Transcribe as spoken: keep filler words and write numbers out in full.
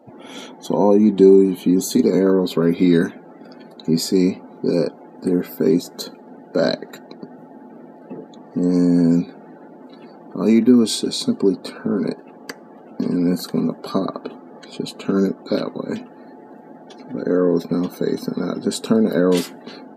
So all you do, if you see the arrows right here, you see that they're faced back. And all you do is just simply turn it, and it's going to pop. Just turn it that way. The arrow is now facing out. Just turn the arrows